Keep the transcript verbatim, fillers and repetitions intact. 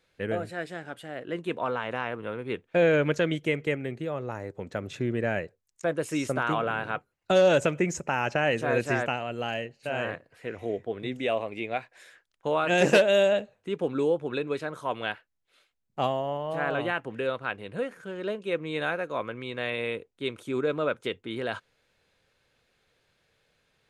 ได้ด้วยไหมเออใช่ใช่ครับใช่เล่นเกมออนไลน์ได้ครับผมจำไม่ผิดเออมันจะมีเกมเกมหนึ่งที่ออนไลน์ผมจำชื่อไม่ได้ แฟนตาซีสตาร์อ something อนไลน์ครับเออ something star ใช่ ใช่ใช่ fantasy star ออนไลน์ใช่ใช่เห็นโหผมนี่เบียวของจริงวะเพราะว่าเออที่ผมเออที่ผมรู้ว่าผมเล่นเวอร์ชันคอมไงอ๋อใช่แล้วญาติผมเดินมาผ่านเห็นเฮ้ยเคยเล่นเกมนี้นะแต่ก่อนมันมีในเกมคิวด้วยเมื่อแบบเจ็ดปีที่แล้ว